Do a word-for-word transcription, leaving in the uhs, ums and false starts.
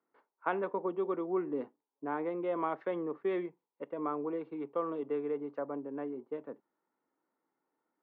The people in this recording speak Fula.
hande koko jogori wulde nange nge ma feeñ no feewi ete ma nguleyki tolno e degré ji capanɗe nayyi e jeetati